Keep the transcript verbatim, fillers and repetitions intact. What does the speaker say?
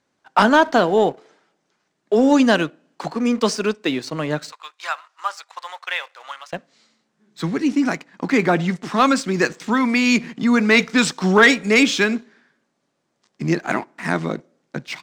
あなたを大いなる国民とするっていうその約束、いや、まず子供くれよって思いません？ So what do you think? Like, okay, God, you've promised me that through me you would make this great nation, and yet I don't have a, a child